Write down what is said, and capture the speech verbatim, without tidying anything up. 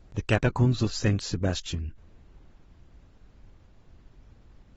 The Catacombs of Saint Sebastian.